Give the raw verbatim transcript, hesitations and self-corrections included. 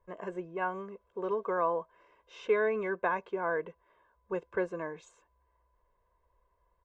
as a young little girl sharing your backyard with prisoners.